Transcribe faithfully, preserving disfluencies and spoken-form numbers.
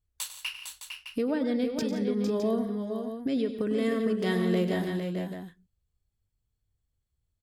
Iwaco ni tic lumoko me yubo lengo me gang lega.